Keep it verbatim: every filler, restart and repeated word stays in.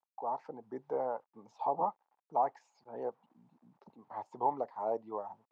وعارفة إن البيت ده من أصحابها، بالعكس هي بت هتسيبهم لك عادي وه